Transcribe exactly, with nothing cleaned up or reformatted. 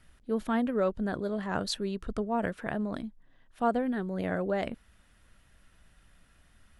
You will find a rope in that little house where you put the water for Emily. Father and Emily are away.